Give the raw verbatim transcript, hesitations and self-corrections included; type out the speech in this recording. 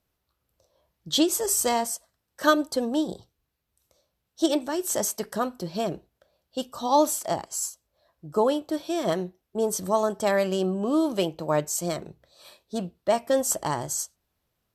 Jesus says, "Come to me." He invites us to come to him. He calls us. Going to him means voluntarily moving towards him. He beckons us